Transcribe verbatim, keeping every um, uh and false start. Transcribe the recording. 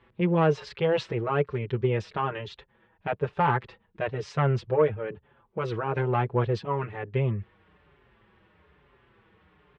He was scarcely likely to be astonished at the fact that his son's boyhood was rather like what his own had been.